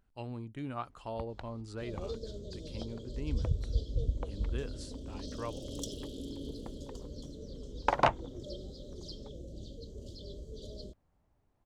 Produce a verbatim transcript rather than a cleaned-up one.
Only do not call upon Zadok, the king of the demons, in this thy trouble.